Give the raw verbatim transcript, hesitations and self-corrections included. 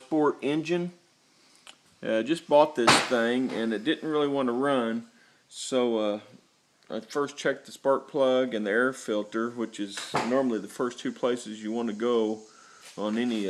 Sport engine. Uh, just bought this thing and it didn't really want to run, so uh, I first checked the spark plug and the air filter, which is normally the first two places you want to go on any